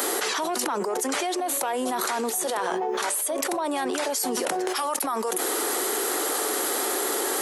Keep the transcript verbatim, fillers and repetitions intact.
Հաղորդման գործընկերն է Ֆաինա Խանութ սրահը, Հասցե Թումանյան երեսունյոթ։ Հաղորդման գործ